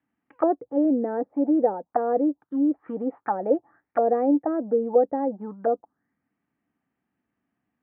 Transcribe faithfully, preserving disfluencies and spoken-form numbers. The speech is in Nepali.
खत ए नासिरी र तारिक ई फिरिस्ताले तराइनका दुईवटा युद्ध